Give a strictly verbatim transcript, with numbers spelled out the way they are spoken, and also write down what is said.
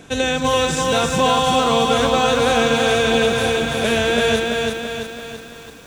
مصطفی رو ببره